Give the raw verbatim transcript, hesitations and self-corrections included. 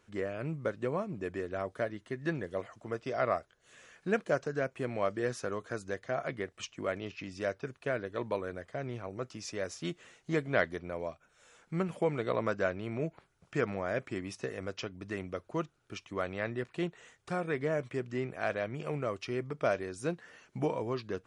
گیان بەردەوام دەبێت لە هاوکاریکردن لەگەڵ حکوومەتی عێراق. لەم کاتەدا پێم وابێ سەرۆک هەست دەکا ئەگەر پشتیوانیەکی زیاتر بکە لەگەڵ بەڵێنەکانی هەڵمەتی سیاسی یەکناگرنەوە. من خۆم لەگەڵ ئەمەدانیم و پێم وایە پێویستە ئێمە چەک بدەین بە کورد، پشتیوانیان لێ بکەین تا ڕێگایان پێ بدەین ئارامی ئەو ناوچەیە بپارێزن، بۆ ئەوەش دەت